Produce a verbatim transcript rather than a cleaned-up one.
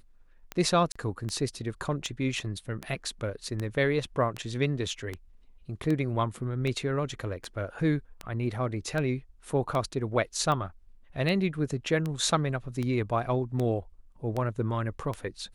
This article consisted of contributions from experts in the various branches of industry, including one from a meteorological expert who, I need hardly tell you, forecasted a wet summer, and ended with a general summing up of the year by Old Moore or one of the minor prophets.